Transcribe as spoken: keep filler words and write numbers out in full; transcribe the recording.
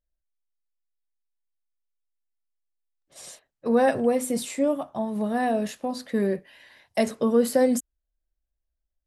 Ouais, ouais, c'est sûr. En vrai, euh, je pense que être heureux seul,